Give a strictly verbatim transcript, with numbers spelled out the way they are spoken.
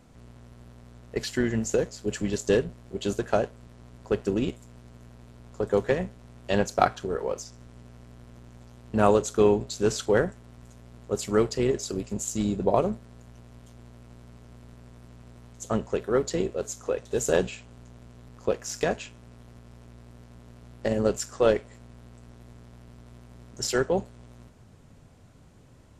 extrusion six, which we just did, which is the cut. Click delete, click OK, and it's back to where it was. Now let's go to this square. Let's rotate it so we can see the bottom. Let's unclick rotate. Let's click this edge. Click sketch. And let's click the circle.